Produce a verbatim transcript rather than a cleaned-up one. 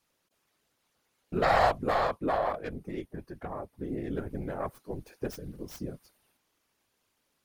Bla bla bla, entgegnete Gabriele genervt und desinteressiert.